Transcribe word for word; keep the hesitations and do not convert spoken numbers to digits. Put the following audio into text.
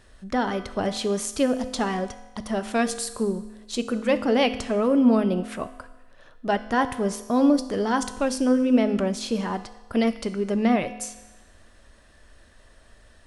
died while she was still a child at her first school. She could recollect her own mourning frock, but that was almost the last personal remembrance she had connected with the Merritts.